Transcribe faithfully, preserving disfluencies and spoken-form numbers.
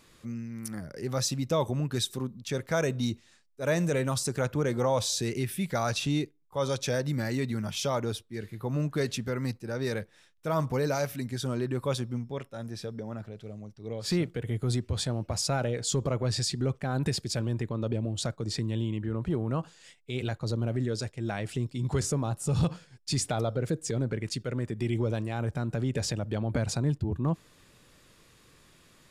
mh, evasività o comunque sfrut- cercare di rendere le nostre creature grosse efficaci, cosa c'è di meglio di una Shadow Spear che comunque ci permette di avere trampole e lifelink, che sono le due cose più importanti se abbiamo una creatura molto grossa. Sì, perché così possiamo passare sopra qualsiasi bloccante, specialmente quando abbiamo un sacco di segnalini più uno più uno, e la cosa meravigliosa è che il lifelink in questo mazzo ci sta alla perfezione, perché ci permette di riguadagnare tanta vita se l'abbiamo persa nel turno,